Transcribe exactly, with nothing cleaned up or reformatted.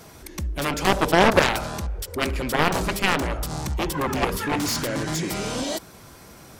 And on top of all that, when combined with the camera, it will be a three scanner too.